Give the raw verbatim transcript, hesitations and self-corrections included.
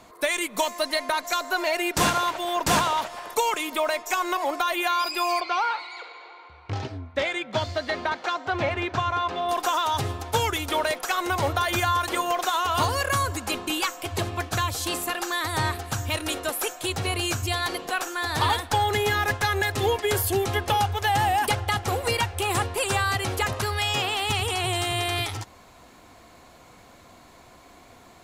तेरी गुत्त जिड्डा कद मेरी बारह बोर दा, घोड़ी जोड़े कन्न मुंडा यार जोड़दा। तेरी गुत्त जिड्डा कद मेरी बारह बोर दा, घोड़ी जोड़े कन्न मुंडा यार जोड़दा। रोंद जिड्डी अख च पटाशी शर्मा, हिरनी तो सिक्खी तेरी जान करना। पौनी यार काने तू भी सूट टॉप दे, जट्टा तू भी रखे हथियार चक में।